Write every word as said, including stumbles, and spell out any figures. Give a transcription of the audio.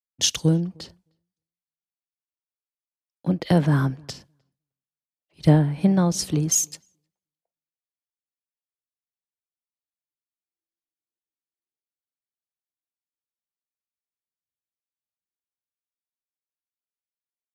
strömt und erwärmt, wieder hinausfließt.